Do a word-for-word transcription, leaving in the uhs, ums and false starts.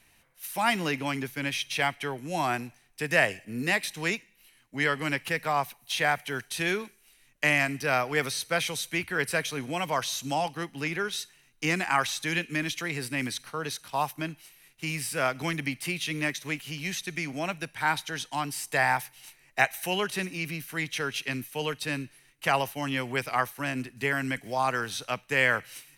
finally going to finish chapter one today. Next week, we are going to kick off chapter two, and uh, we have a special speaker. It's actually one of our small group leaders in our student ministry. His name is Curtis Kaufman. He's uh, going to be teaching next week. He used to be one of the pastors on staff at Fullerton E V Free Church in Fullerton, California, with our friend Darren McWaters up there.